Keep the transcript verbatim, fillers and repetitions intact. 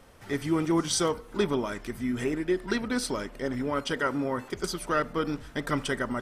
If you enjoyed yourself, leave a like. If you hated it, leave a dislike. And if you want to check out more, hit the subscribe button and come check out my